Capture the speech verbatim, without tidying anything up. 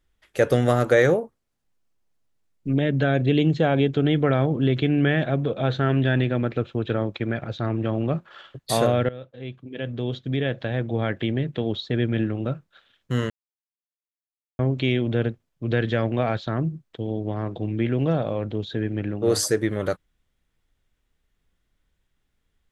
क्या तुम वहां गए हो? मैं दार्जिलिंग से आगे तो नहीं बढ़ा हूँ, लेकिन मैं अब असम जाने का मतलब सोच रहा हूँ कि मैं असम जाऊँगा। अच्छा। और एक मेरा दोस्त भी रहता है गुवाहाटी में, तो उससे भी मिल लूँगा। हम्म। हूँ कि उधर उधर जाऊँगा असम, तो वहाँ घूम भी लूँगा और दोस्त से भी मिल लूँगा। दोस्त से भी मुलाकात।